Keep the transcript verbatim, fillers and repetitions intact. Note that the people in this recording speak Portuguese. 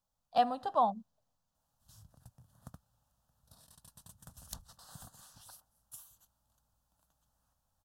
É muito bom.